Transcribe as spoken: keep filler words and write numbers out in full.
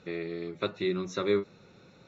E infatti non sapevo